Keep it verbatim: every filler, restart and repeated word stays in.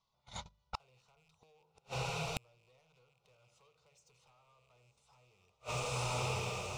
Alejandro Valverde, der erfolgreichste Fahrer beim Pfeil.